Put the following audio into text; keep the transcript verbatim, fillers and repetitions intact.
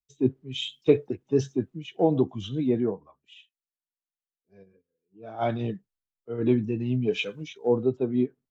etmiş, tek tek test etmiş, on dokuzunu geri yollamış. Eee, yani öyle bir deneyim yaşamış. Orada tabii